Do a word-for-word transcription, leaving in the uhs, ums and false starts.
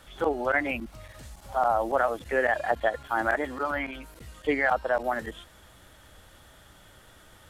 still learning uh, what I was good at at that time. I didn't really figure out that I wanted to